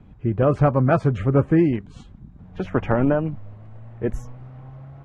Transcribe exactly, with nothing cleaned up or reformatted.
He does have a message for the thieves. Just return them. It's